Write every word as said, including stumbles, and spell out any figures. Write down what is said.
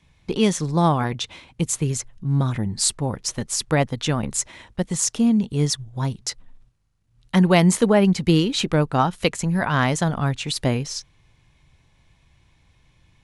is large. It's these modern sports that spread the joints, but the skin is white. "And when's the wedding to be?" she broke off, fixing her eyes on Archer's face.